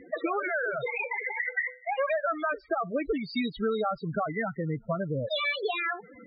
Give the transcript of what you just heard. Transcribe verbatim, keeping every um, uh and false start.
Scooter! You guys are messed up. Wait till you see this really awesome car. You're not going to make fun of it. Yeah, yeah.